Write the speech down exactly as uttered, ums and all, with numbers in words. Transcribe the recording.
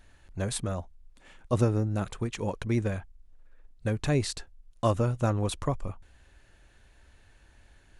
No smell, other than that which ought to be there. No taste, other than was proper.